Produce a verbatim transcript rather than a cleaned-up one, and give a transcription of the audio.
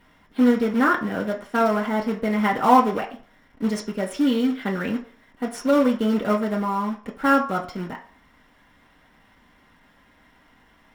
Henry did not know that the fellow ahead had been ahead all the way, and just because he, Henry, had slowly gained over them all, the crowd loved him better.